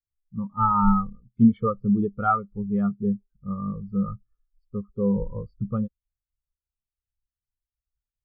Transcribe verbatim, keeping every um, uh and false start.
No a finišovať sa bude práve po zjazde z tohto stúpania.